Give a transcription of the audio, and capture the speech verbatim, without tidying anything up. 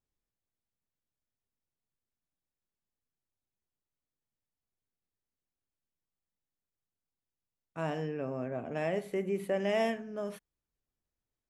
Allora, la S di Salerno,